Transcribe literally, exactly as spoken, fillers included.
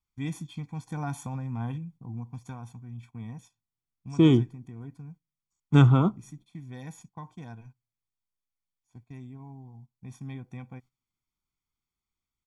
ver se tinha constelação na imagem, alguma constelação que a gente conhece. Uma das Sim. oitenta e oito, né? Aham. E se tivesse, qual que era? Só que aí eu, nesse meio tempo aí,